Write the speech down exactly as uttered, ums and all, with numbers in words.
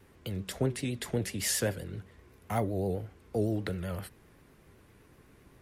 in twenty twenty-seven, I will old enough